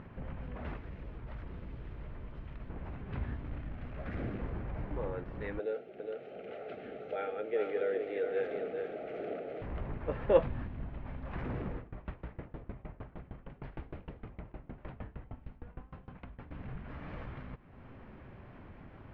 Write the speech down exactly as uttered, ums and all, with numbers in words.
Come on, stamina. Wow, I'm getting good R N G on that. On that.